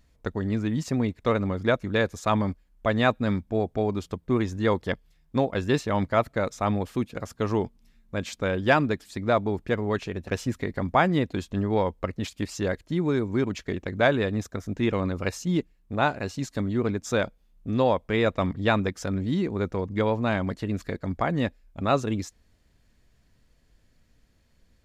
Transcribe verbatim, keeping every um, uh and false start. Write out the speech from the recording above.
такой независимый, который, на мой взгляд, является самым понятным по поводу структуры сделки. Ну, а здесь я вам кратко самую суть расскажу. Значит, Яндекс всегда был в первую очередь российской компанией, то есть у него практически все активы, выручка и так далее, они сконцентрированы в России на российском юрлице. Но при этом Яндекс.эн.Ви, вот эта вот головная материнская компания, она зарегистрирована